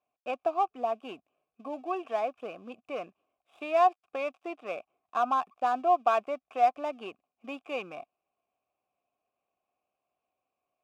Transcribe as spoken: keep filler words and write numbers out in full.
ᱮᱛᱚᱦᱚᱵ ᱞᱟᱹᱜᱤᱫ Google drive ᱨᱮ ᱢᱤᱫᱴᱟᱝ ᱥᱮᱭᱟᱨ ᱥᱯᱨᱮᱰᱥᱤᱴ ᱨᱮ ᱟᱢᱟᱜ ᱪᱟᱸᱫᱳ ᱵᱟᱡᱮᱴ ᱴᱨᱮᱠ ᱞᱟᱹᱜᱤᱫ ᱨᱤᱠᱟᱹᱭ ᱢᱮ ᱾